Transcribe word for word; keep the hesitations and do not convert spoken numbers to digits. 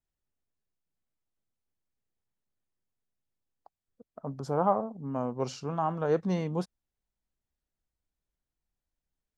بصراحة ما برشلونة عاملة يا ابني موسم.